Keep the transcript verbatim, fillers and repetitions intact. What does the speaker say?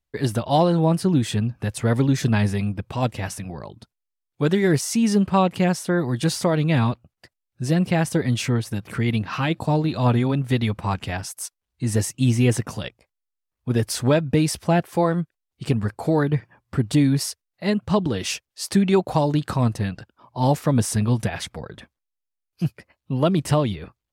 is the all-in-one solution that's revolutionizing the podcasting world. Whether you're a seasoned podcaster or just starting out, Zencastr ensures that creating high-quality audio and video podcasts is as easy as a click. With its web-based platform, you can record, produce, and publish studio-quality content all from a single dashboard. Let me tell you,